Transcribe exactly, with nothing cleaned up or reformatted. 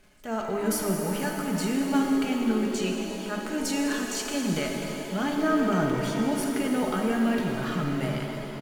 およそごひゃくじゅうまんけんのうちひゃくじゅうはちけんでマイナンバーの紐付けの誤りが判明。